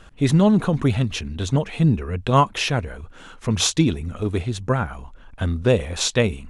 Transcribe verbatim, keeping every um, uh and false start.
His non-comprehension does not hinder a dark shadow from stealing over his brow, and there staying.